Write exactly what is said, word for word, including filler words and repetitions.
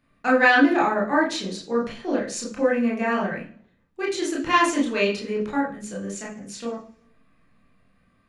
Around it are arches or pillars supporting a gallery, which is the passageway to the apartments of the second story.